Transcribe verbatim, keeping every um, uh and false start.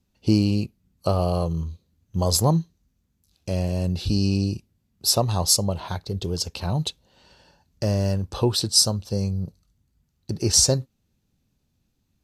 He um, Muslim, and he somehow someone hacked into his account and posted something. It, it sent